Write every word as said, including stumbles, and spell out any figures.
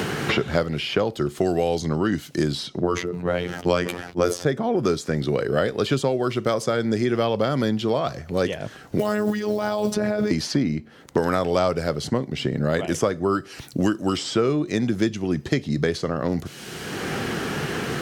Having a shelter, four walls and a roof is worship. Right. Like, let's take all of those things away, right? Let's just all worship outside in the heat of Alabama in July. Like, yeah. why are we allowed to have A C, but we're not allowed to have a smoke machine, right? right. It's like we're, we're we're so individually picky based on our own